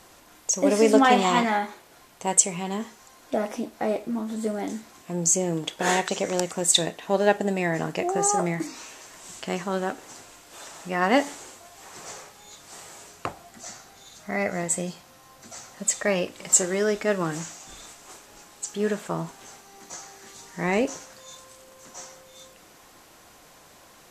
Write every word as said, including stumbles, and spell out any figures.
So what this are we looking at? This is my henna. That's your henna? Yeah, can, I want to zoom in. I'm zoomed, but I have to get really close to it. Hold it up in the mirror and I'll get close to the mirror. Okay, hold it up. You got it? All right, Rosie. That's great. It's a really good one. It's beautiful. All right?